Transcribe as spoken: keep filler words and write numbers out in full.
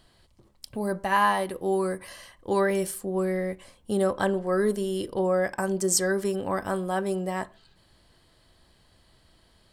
or bad, or or if we're, you know, unworthy or undeserving or unloving, that